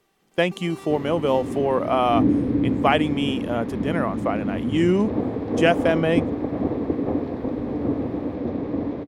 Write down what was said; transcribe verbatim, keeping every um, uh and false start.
Thank you for Millville for uh, inviting me uh, to dinner on Friday night. You, Jeff Emig,